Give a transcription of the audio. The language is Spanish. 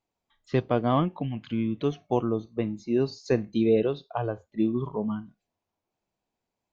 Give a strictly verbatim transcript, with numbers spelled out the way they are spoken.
Se pagaban como tributos por los vencidos celtíberos a las tribus romanas.